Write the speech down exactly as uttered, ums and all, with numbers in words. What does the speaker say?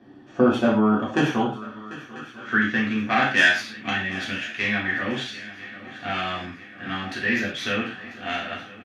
first ever official Free Thinking Podcast. My name is Mitchell King. I'm your host. Um, and on today's episode, uh,